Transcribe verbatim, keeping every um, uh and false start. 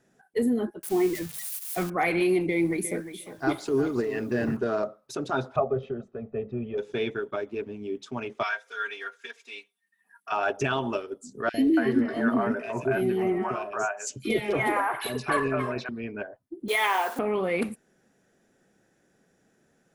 Isn't that the point of, of writing and doing research? Absolutely. And then the, sometimes publishers think they do you a favor by giving you twenty-five, thirty, or fifty uh, downloads, right? Mm-hmm. Your article and yeah. you won a prize. Yeah. yeah. I totally know what you mean there. Yeah, totally.